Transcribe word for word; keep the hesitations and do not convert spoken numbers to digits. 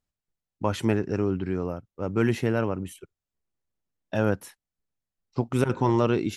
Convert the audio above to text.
Baş melekleri öldürüyorlar. Ve böyle şeyler var bir sürü. Evet. Çok güzel konuları